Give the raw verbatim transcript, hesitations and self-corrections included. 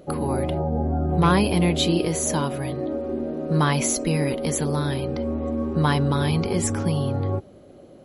Chord. My energy is sovereign. My spirit is aligned. My mind is clean.